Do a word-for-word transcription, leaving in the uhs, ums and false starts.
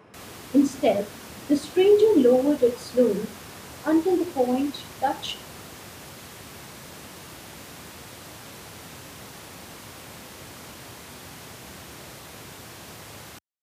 Instead, the stranger lowered it slowly until the point touched